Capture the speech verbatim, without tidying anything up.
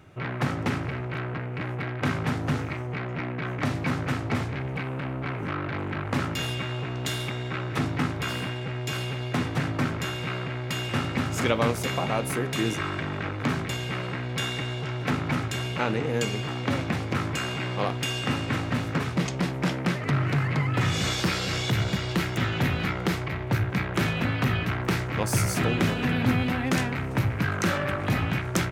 Eles gravaram separado, certeza. Ah, nem é, né? Olha lá. Nossa, estão...